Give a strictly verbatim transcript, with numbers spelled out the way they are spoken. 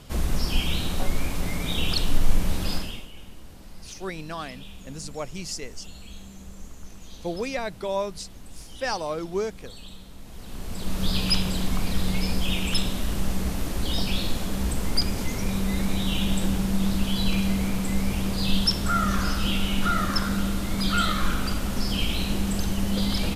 three nine, and this is what he says. For we are God's fellow workers.